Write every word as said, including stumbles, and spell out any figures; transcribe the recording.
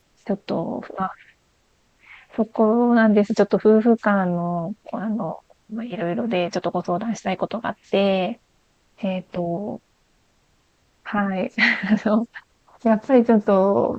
ちょっと、まあ、そこなんです。ちょっと夫婦間の、あの、まあ、いろいろで、ちょっとご相談したいことがあって、えっと、はい。あの、やっぱりちょっと、